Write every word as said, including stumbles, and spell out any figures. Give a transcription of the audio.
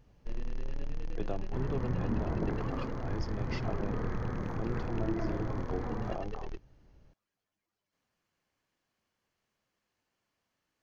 Mit am unteren Ende angebrachten eisernen Schale konnte man sie am Boden verankern.